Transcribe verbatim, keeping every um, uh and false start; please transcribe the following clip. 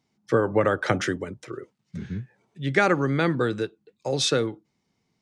for what our country went through. Mm-hmm. You got to remember that also